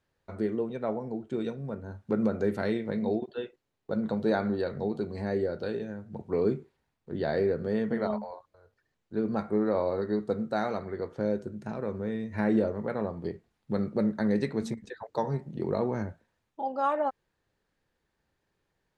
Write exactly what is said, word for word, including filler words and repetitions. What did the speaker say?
làm việc luôn chứ đâu có ngủ trưa giống mình ha. Bên mình thì phải phải ngủ tới, bên công ty anh bây giờ ngủ từ mười hai giờ tới ờ, một rưỡi, rồi dậy rồi mới bắt đầu Ồ, rửa mặt rửa rồi kiểu tỉnh táo, làm ly cà phê tỉnh táo rồi mới hai giờ mới bắt đầu làm việc. Mình mình anh nghĩ chắc mình sẽ sẽ không có cái vụ đó quá à. không có đâu.